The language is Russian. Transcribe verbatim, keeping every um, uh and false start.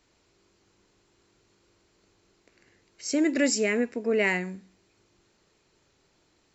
всеми друзьями погуляем